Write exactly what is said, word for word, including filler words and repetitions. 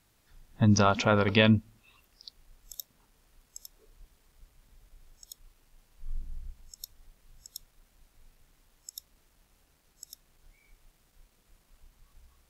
and uh, try that again.